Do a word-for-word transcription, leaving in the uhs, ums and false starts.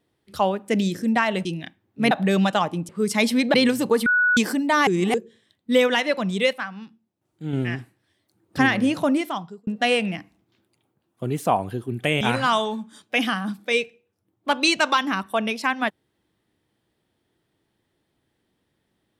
เขาจะดีขึ้นได้เลยจริงอ่ะไม่แบบเดิมมาตลอดจริงคือใช้ชีวิตไม่ได้รู้สึกว่าชีวิตดีขึ้นได้หรือเลวร้ายไปกว่านี้ด้วยซ้ำอ่ะขณะที่คนที่สองคือคุณเต้งเนี่ยคนที่สองคือคุณเต้งที่เราไปหาไปตะบี้ตะบันหาคอนเนคชั่นมา